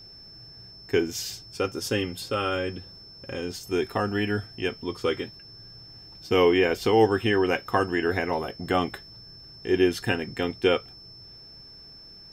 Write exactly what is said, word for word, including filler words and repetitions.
Because is that the same side as the card reader? Yep, looks like it. So yeah, so over here where that card reader had all that gunk, it is kind of gunked up.